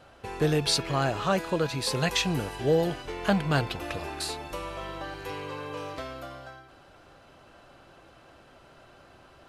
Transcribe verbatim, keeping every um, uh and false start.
Bilib supply a high-quality selection of wall and mantel clocks.